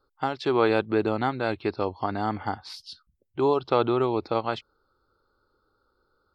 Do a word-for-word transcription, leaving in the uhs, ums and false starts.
هرچه باید بدانم در کتابخانه‌ام هست. دور تا دور اتاقش